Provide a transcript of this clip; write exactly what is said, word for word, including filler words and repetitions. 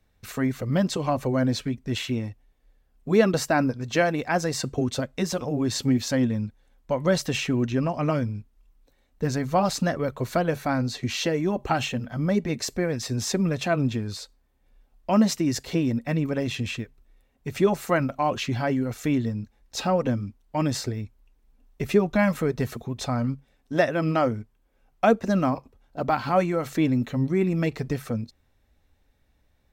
Free for Mental Health Awareness Week this year. We understand that the journey as a supporter isn't always smooth sailing, but rest assured you're not alone. There's a vast network of fellow fans who share your passion and may be experiencing similar challenges. Honesty is key in any relationship. If your friend asks you how you are feeling, tell them honestly. If you're going through a difficult time, let them know. Opening up about how you are feeling can really make a difference.